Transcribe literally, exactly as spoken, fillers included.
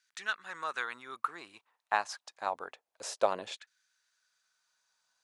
Do not my mother and you agree?" asked Albert, astonished.